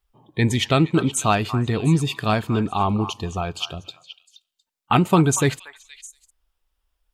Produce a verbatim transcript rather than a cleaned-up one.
denn sie standen im Zeichen der um sich greifenden Armut der Salzstadt. Anfang des sechzehnten